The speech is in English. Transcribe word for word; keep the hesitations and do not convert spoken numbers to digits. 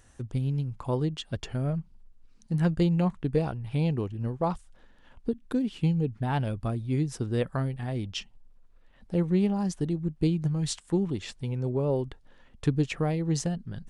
for being in college a term, and have been knocked about and handled in a rough but good-humoured manner by youths of their own age. They realized that it would be the most foolish thing in the world to betray resentment,